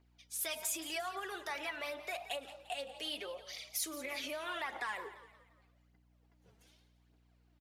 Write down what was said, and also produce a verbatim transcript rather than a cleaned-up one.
Se exilió voluntariamente en Epiro, su región natal.